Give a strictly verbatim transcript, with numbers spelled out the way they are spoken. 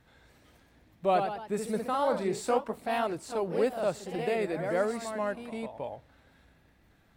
But this mythology is so profound, it's so with us today that very smart people